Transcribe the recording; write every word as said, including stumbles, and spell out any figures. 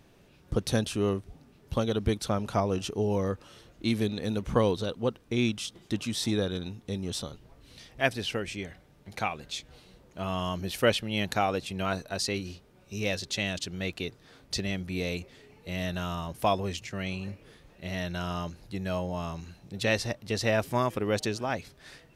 potential of playing at a big-time college or even in the pros? At what age did you see that in, in your son? After his first year in college. Um, his freshman year in college, you know, I, I say he, he has a chance to make it to the N B A and um, follow his dream and, um, you know, um, just, just have fun for the rest of his life.